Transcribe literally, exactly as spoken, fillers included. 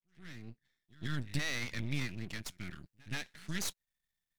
your day immediately gets better. That crisp